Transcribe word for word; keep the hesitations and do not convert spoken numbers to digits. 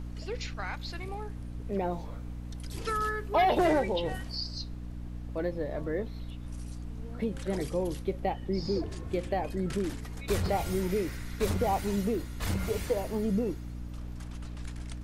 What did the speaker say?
Is there traps anymore? No. Third legendary oh. chest. What is it, a Bruce? Okay, Jenna, go get that reboot. Get that reboot. Get that reboot. Get that reboot. Get that reboot.